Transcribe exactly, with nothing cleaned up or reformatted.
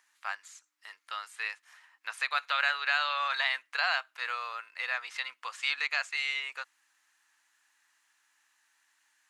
fans. Entonces, no sé cuánto habrá durado las entradas, pero era misión imposible casi.